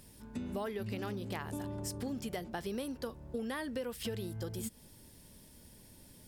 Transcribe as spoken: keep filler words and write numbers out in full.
Voglio che in ogni casa spunti dal pavimento un albero fiorito di